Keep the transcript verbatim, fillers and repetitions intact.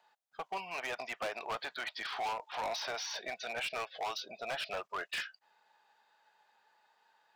Verbunden werden die beiden Orte durch die Four Frances International Falls International Bridge.